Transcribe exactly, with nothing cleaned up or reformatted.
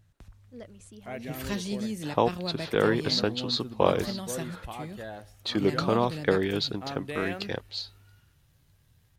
Il fragilise la paroi bactérienne en entraînant sa rupture to the cut-off areas and temporary camps.